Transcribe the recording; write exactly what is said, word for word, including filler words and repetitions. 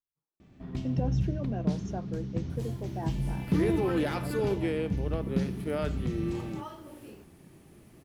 Industrial metals suffered a critical backlash. 그래도 약속에 뭐라도 해줘야지.